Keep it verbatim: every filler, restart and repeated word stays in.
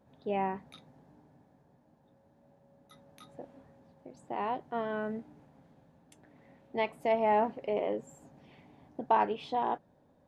Yeah. So there's that. Um, next I have is the Body Shop